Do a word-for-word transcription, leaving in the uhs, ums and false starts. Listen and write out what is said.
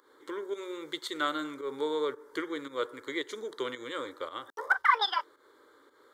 붉은 빛이 나는 그 뭐가 들고 있는 것 같은데 그게 중국 돈이군요. 그러니까